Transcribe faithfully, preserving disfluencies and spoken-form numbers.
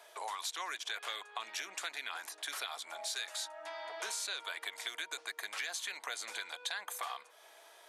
Oil Storage Depot on June twenty-ninth, two thousand six. This survey concluded that the congestion present in the tank farm